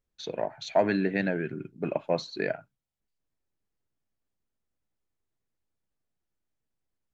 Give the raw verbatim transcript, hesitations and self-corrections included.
بصراحة أصحابي اللي هنا بال- بالأخص يعني.